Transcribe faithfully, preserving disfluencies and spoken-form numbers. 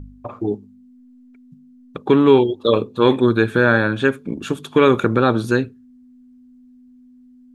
مفهوم. كله ت- توجه دفاعي يعني. شايف شفت كولر كان بيلعب ازاي.